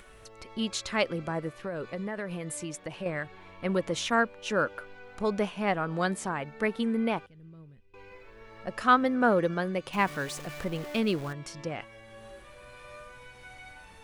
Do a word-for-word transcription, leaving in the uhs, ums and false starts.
each tightly by the throat. Another hen seized the hare, and with a sharp jerk, pulled the head on one side, breaking the neck in a moment. A common mode among the Kaffirs of putting anyone to death.